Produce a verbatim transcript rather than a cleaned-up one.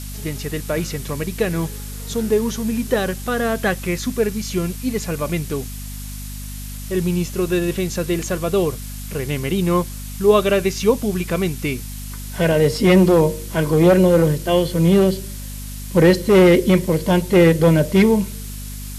residencia del país centroamericano son de uso militar para ataque, supervisión y de salvamento. El ministro de Defensa de El Salvador, René Merino, lo agradeció públicamente. Agradeciendo al gobierno de los Estados Unidos por este importante donativo